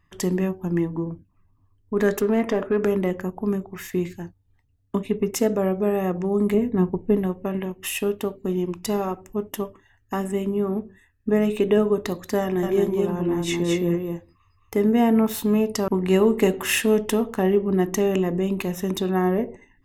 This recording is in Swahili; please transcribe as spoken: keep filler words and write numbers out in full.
kutembea kwa miguu. Utatumia takriban dakika kumi kufika. Ukipitia barabara ya Bunge na kupinda upande wa kushoto kwenye mtaa wa Poto Avenue, mbele kidogo utakutana na jengo la wanasheria. Tembea nusu mita ugeuke kushoto karibu na tawi la benki ya Centenary.